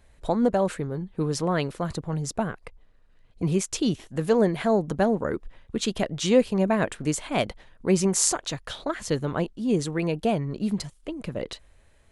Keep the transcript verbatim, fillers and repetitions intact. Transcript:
upon the belfryman, who was lying flat upon his back. In his teeth the villain held the bell-rope, which he kept jerking about with his head, raising such a clatter that my ears ring again even to think of it.